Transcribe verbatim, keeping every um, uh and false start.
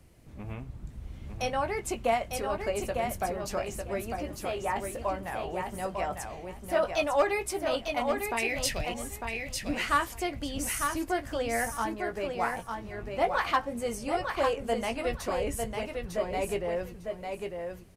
Mm-hmm. Mm-hmm. In order to get to a place of inspired choice, where you can say yes or no with no guilt. So in order to make an inspired choice, you have to be super clear on your big why. Then what happens is you equate the negative choice with the negative, the negative,